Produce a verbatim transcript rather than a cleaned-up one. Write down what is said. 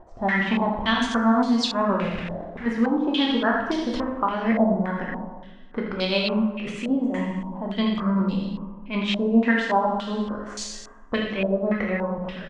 time she had passed along this road. It was when she had left it with her father and mother. The day, the season, had been gloomy, and she herself hopeless, but they were there with her.